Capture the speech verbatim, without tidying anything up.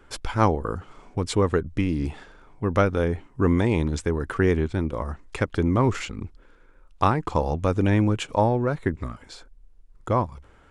this power, whatsoever it be, whereby they remain as they were created and are kept in motion, I call by the name which all recognize, God.